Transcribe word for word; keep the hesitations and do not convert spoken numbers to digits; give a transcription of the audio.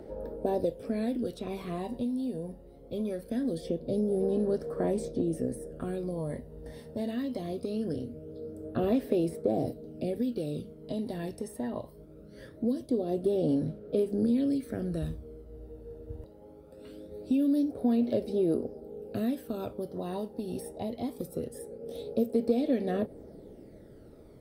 by the pride which I have in you, in your fellowship and union with Christ Jesus, our Lord, that I die daily. I face death every day and die to self. What do I gain if merely from the human point of view I fought with wild beasts at Ephesus? If the dead are not